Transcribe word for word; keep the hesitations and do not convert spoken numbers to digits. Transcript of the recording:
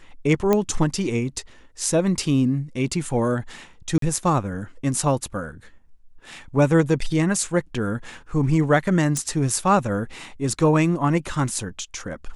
April twenty-eighth, seventeen eighty-four, to his father in Salzburg. Whether the pianist Richter, whom he recommends to his father, is going on a concert trip.